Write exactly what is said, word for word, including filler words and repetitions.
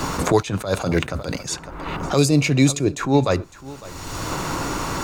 Fortune five hundred companies. I was introduced to a tool by